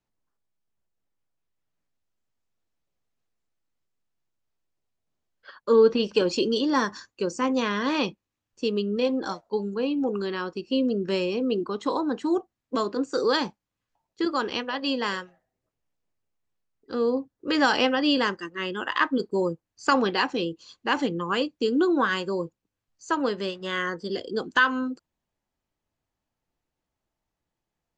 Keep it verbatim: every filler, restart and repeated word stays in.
Ừ, thì, kiểu, chị nghĩ là, kiểu, xa nhà ấy, thì mình nên ở cùng với một người nào thì khi mình về ấy, mình có chỗ một chút bầu tâm sự ấy. Chứ còn em đã đi làm ừ, bây giờ em đã đi làm cả ngày nó đã áp lực rồi, xong rồi đã phải đã phải nói tiếng nước ngoài rồi, xong rồi về nhà thì lại ngậm tăm.